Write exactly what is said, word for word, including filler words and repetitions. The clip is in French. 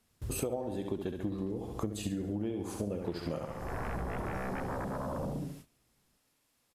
Seran les écoutait toujours, comme s'il eût roulé au fond d'un cauchemar.